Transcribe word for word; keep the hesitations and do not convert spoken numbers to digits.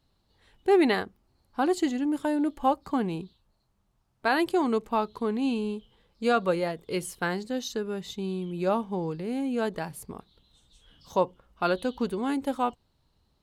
ببینم حالا چجوری میخوای اونو پاک کنی؟ برای اینکه اونو پاک کنی یا باید اسفنج داشته باشیم یا حوله یا دستمال. خب حالا تو کدومو انتخاب؟